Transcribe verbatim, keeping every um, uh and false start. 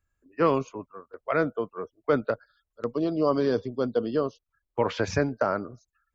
de millóns, outros de cuarenta, outros de cincuenta, pero poñendo unha media de cincuenta millóns por sesenta anos,